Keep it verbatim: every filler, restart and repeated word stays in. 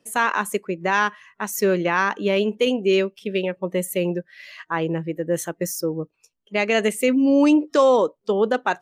a se cuidar, a se olhar e a entender o que vem acontecendo aí na vida dessa pessoa. Queria agradecer muito toda a participação